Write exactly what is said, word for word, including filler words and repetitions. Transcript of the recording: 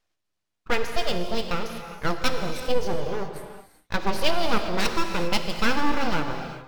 Quan siguin cuites, al cap d'uns quinze minuts, afegiu-hi la tomata també picada o ratllada.